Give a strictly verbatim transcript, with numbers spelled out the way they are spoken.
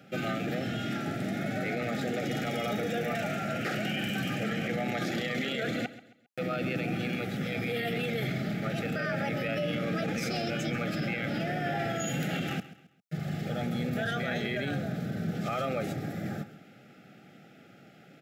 तो मांग रहे हैं। देखो माशाल्लाह कितना बड़ा कछुआ है और इनके पास मछलियाँ भी हैं। उसके बाद ये रंगीन मछलियाँ भी हैं माशाल्लाह कितनी प्यारी और की मछलियाँ रंगीन मछलियाँ ये रही। आ रहा हूँ भाई।